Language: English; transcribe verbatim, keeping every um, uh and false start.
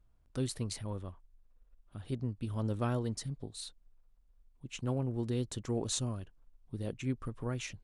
Those things, however, are hidden behind the veil in temples, which no one will dare to draw aside without due preparation.